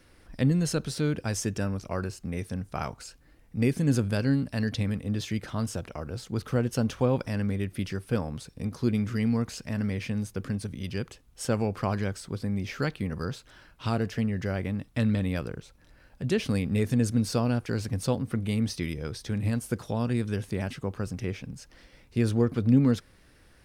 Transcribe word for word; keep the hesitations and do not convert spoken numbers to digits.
And in this episode, I sit down with artist Nathan Fowkes. Nathan is a veteran entertainment industry concept artist with credits on twelve animated feature films, including DreamWorks Animation's The Prince of Egypt, several projects within the Shrek universe, How to Train Your Dragon, and many others. Additionally, Nathan has been sought after as a consultant for game studios to enhance the quality of their theatrical presentations. He has worked with numerous